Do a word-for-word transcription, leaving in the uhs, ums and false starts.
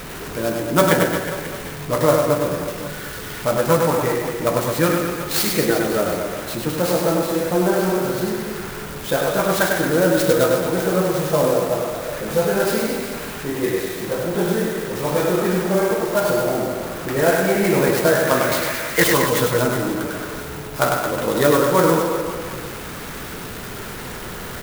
No es penal, lo aclaro, no es penal. Para empezar, porque la posesión sí que es natural. Si tú estás saltando sin espalda, no es así. O sea, otra cosa es que me hubieran visto nada, porque esto no hemos estado de la espalda. Que nos hacen así, ¿qué quieres? Si te apuntas así, pues lo que tú tienes un poco de paso, y le das bien y lo ves, está de espaldas. Eso no puede ser penal nunca. Ahora, el otro día lo recuerdo,